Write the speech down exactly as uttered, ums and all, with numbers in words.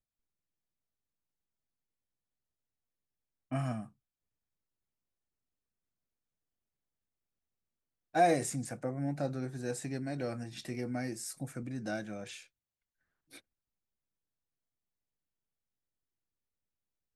Aham. Ah, é, sim, se a própria montadora fizesse, seria melhor, né? A gente teria mais confiabilidade, eu acho.